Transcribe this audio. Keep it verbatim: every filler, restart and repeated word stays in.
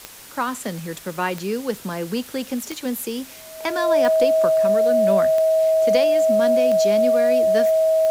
Crossan here to provide you with my weekly constituency M L A update for Cumberland North. Today is Monday, January the